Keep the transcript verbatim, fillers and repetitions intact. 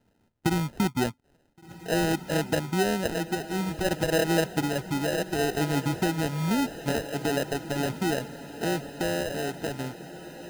principio. Eh, eh, también hay que interpretar la privacidad eh, en el diseño mismo de la tecnología. Este, eh, también.